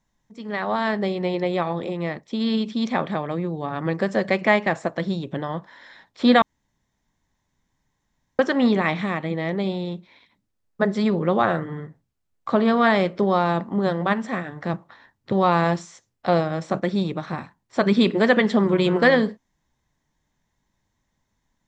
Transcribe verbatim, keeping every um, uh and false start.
จริง ๆ แล้วอะใน ในระยองเองอะ ที่ ที่แถว ๆ เราอยู่อะ มันก็จะใกล้ ๆ กับสัตหีบอะเนาะ ที่เรา ก็จะมีหลายหาดเลยนะใน มันจะอยู่ระหว่าง เขาเรียกว่าอะไร ตัวเมืองบ้านฉางกับตัว ส เอ่อ สัตหีบอะค่ะ สัตหีบมันก็จะเป็นชลบุรี มันก็จะ